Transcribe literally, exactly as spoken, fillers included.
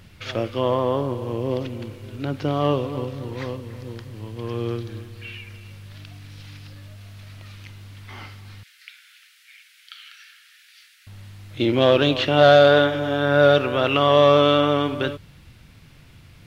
فغان نداشت. بیمار کربلا به